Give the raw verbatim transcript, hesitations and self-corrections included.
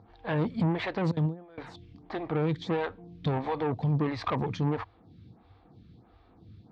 I my się tym zajmujemy w tym projekcie tą wodą kąpieliskową, czyli nie